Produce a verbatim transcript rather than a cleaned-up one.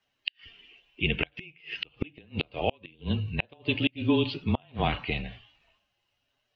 Yn de praktyk docht bliken dat de ôfdielingen net altyd like goed meiinoar kinne.